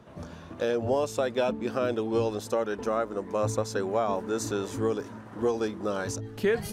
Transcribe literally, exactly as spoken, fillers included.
And once I got behind the wheel and started driving the bus, I say, wow, this is really, really nice. Kids